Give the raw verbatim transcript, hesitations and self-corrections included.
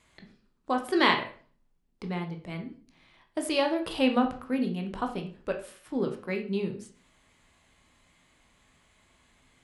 "What's the matter?" demanded Ben, as the other came up grinning and puffing, but full of great news.